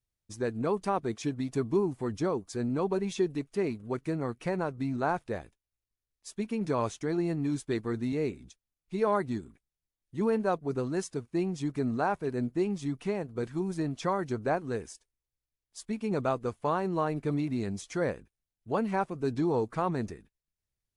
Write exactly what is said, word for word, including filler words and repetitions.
that no topic should be taboo for jokes and nobody should dictate what can or cannot be laughed at. Speaking to Australian newspaper The Age, he argued, "You end up with a list of things you can laugh at and things you can't, but who's in charge of that list?" Speaking about the fine line comedians tread, one half of the duo commented,